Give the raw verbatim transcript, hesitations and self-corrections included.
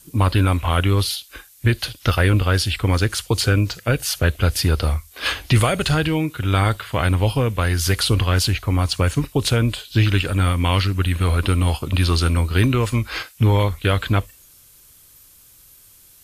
Martin Lampadius mit dreiunddreißig Komma sechs Prozent als Zweitplatzierter. Die Wahlbeteiligung lag vor einer Woche bei sechsunddreißig Komma fünfundzwanzig Prozent. Sicherlich eine Marge, über die wir heute noch in dieser Sendung reden dürfen. Nur ja knapp